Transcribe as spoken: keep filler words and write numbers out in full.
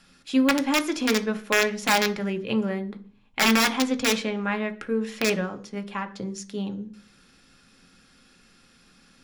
She would have hesitated before deciding to leave England, and that hesitation might have proved fatal to the captain's scheme.